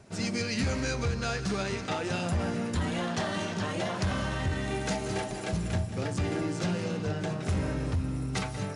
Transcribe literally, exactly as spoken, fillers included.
He will hear me when I cry, aye, aye, aye, aye, aye, 'cause he is higher than I.